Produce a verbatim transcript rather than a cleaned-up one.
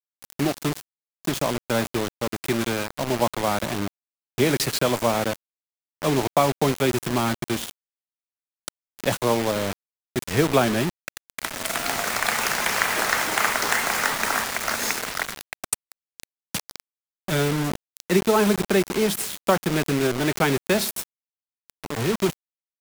mochten tussen alle strijd door. Dat de kinderen allemaal wakker waren en heerlijk zichzelf waren. Ook nog een PowerPoint weten te maken. Dus echt wel uh, ik ben heel blij mee. Um, en ik wil eigenlijk de preek eerst starten met een, met een kleine test. Heel goed